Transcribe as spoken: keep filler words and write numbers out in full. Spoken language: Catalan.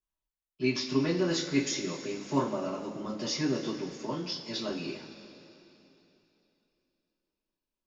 L'instrument de descripció que informa de la documentació de tot un fons és la guia.